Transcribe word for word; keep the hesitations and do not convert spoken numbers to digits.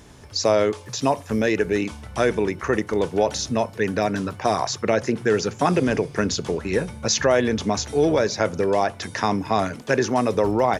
So it's not for me to be overly critical of what's not been done in the past, but I think there is a fundamental principle here. Australians must always have the right to come home. That is one of the rights